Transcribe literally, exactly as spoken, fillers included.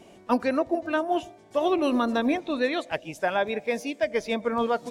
Aunque no cumplamos todos los mandamientos de Dios, aquí está la Virgencita que siempre nos va